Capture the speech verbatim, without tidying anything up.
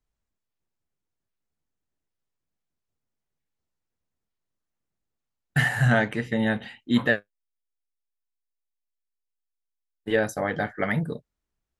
Ah, qué genial. ¿Y te llevas a bailar flamenco?